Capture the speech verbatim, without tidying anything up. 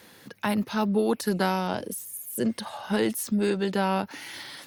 Ein paar Boote da, es sind Holzmöbel da.